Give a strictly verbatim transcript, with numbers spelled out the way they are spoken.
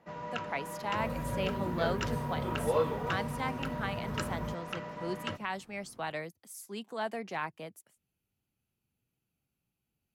The price tag, say hello to Quince. I'm snagging high-end essentials like cozy cashmere sweaters, sleek leather jackets,